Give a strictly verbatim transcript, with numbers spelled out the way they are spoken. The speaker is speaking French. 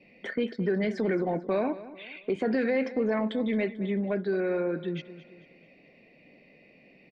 Très qui donnait sur le Grand Port. Et ça devait être aux alentours du, du mois de, de